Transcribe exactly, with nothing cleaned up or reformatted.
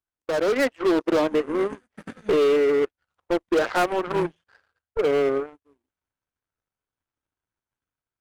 برای جبران این خب به همون روز